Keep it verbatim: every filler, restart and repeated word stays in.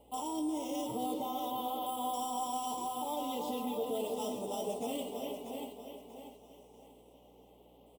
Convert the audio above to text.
और ये शेर भी बतौर खास मुलाजा करें।